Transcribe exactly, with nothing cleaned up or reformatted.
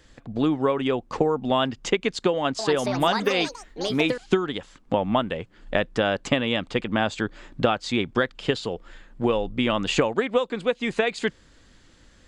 Blue Rodeo Corblund. Tickets go on sale, on sale Monday, Monday, May thirtieth. Well, Monday at uh, ten a.m. Ticketmaster dot c a. Brett Kissel will be on the show. Reed Wilkins with you. Thanks for